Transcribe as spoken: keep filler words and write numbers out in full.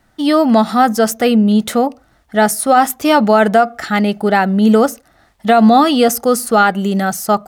यो मह जस्तै मिठो र स्वास्थ्यवर्धक खानेकुरा मिलोस् र म यसको स्वाद लिन सकूँ।